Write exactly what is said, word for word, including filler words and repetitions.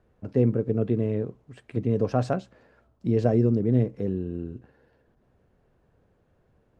pero que no tiene, que tiene dos asas, y es ahí donde viene el,